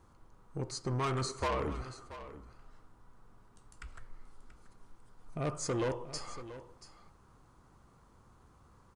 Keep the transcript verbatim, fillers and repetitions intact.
What's the minus five? That's a lot. That's a lot.